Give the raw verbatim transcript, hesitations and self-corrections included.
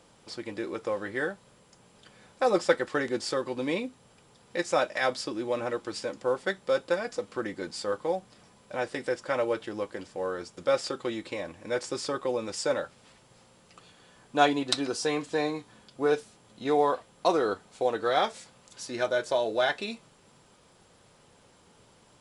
So we can do it with over here. That looks like a pretty good circle to me. It's not absolutely one hundred percent perfect, but that's a pretty good circle. And I think that's kind of what you're looking for, is the best circle you can. And that's the circle in the center. Now you need to do the same thing with your other phonograph. See how that's all wacky?